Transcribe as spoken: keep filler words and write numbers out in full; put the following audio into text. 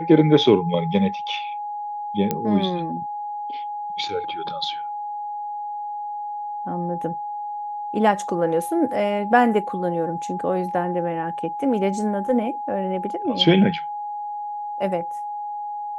böbreklerinde sorun var, genetik. O yüzden hmm. yükseltiyor tansiyonu. Anladım. İlaç kullanıyorsun. Ee, ben de kullanıyorum çünkü o yüzden de merak ettim. İlacın adı ne? Öğrenebilir miyim? Tansiyon ilacı. Evet.